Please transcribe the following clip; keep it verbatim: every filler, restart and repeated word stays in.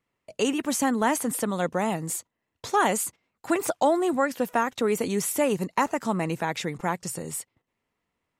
eighty percent less than similar brands. Plus, Quince only works with factories that use safe and ethical manufacturing practices.